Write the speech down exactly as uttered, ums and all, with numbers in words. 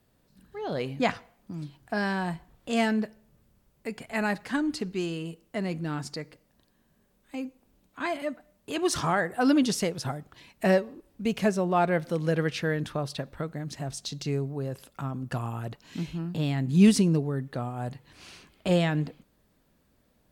Really? Yeah. Mm. Uh, and and I've come to be an agnostic. I I it was hard. Uh, let me just say it was hard uh, because a lot of the literature in twelve-step programs has to do with um, God mm-hmm. and using the word God. And